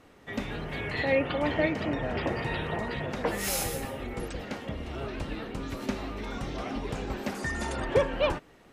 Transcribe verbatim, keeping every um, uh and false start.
thirty-four, thirty-two.